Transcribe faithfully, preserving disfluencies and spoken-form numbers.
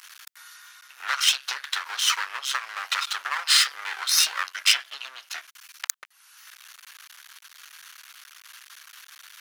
L'architecte reçoit non seulement carte blanche, mais aussi un budget illimité.